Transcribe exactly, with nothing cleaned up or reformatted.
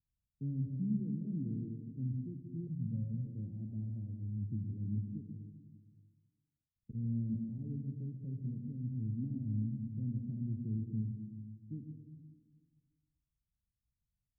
And he remembered from six years ago that I baptized a new people in Mississippi. And I was the first person that came to his mind from a conversation six